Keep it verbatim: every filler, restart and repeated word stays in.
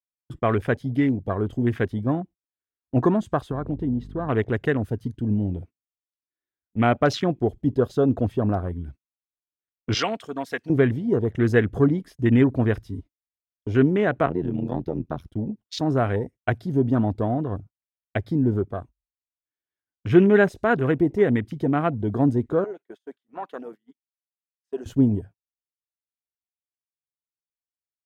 par le fatiguer ou par le trouver fatigant, on commence par se raconter une histoire avec laquelle on fatigue tout le monde. Ma passion pour Peterson confirme la règle. J'entre dans cette nouvelle vie avec le zèle prolixe des néo-convertis. Je me mets à parler de mon grand homme partout, sans arrêt, à qui veut bien m'entendre, à qui ne le veut pas. Je ne me lasse pas de répéter à mes petits camarades de grandes écoles que ce qui manque à nos vies, c'est le swing.